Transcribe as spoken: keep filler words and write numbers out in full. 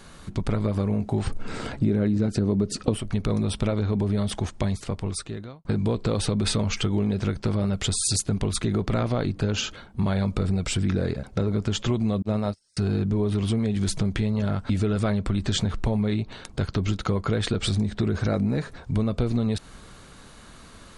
Poprawa warunków i realizacja wobec osób niepełnosprawnych obowiązków państwa polskiego, bo te osoby są szczególnie traktowane przez system polskiego prawa i też mają pewne przywileje. Dlatego też trudno dla nas było zrozumieć wystąpienia i wylewanie politycznych pomyj, tak to brzydko określę, przez niektórych radnych, bo na pewno nie